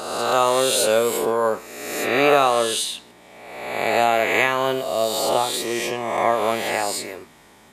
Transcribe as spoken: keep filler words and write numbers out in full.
dollars, so for three dollars, I got a gallon of stock solution part one calcium.